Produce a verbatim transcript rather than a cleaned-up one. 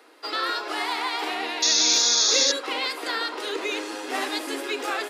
You can't stop the beat. Ever since we first